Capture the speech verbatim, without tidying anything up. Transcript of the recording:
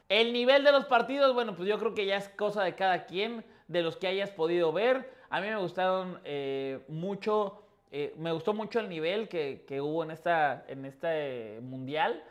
El nivel de los partidos, bueno, pues yo creo que ya es cosa de cada quien, de los que hayas podido ver. A mí me gustaron eh, mucho, eh, me gustó mucho el nivel que, que hubo en esta, en este mundial.